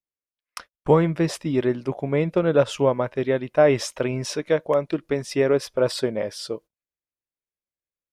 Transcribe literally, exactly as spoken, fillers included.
Può investire il documento nella sua materialità estrinseca quanto il pensiero espresso in esso.